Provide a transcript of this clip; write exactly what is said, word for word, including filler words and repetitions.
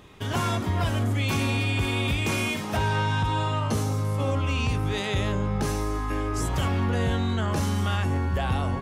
I'm running free, bound for leaving, stumbling on my doubt.